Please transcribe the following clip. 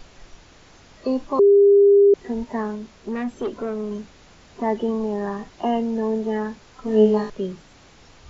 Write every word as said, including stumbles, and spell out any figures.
Epok kentang, nasi goreng, daging merah, and Nyonya kuih lapis.